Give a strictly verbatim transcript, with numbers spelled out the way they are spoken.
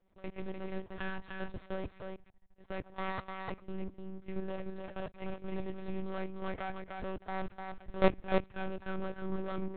like even if it's just like like it's like like do that that thing like like like I got so fast I feel like I kind of sound like I'm